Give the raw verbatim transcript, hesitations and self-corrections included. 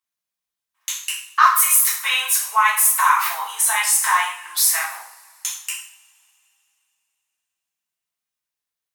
Artist paints white star for inside sky blue circle.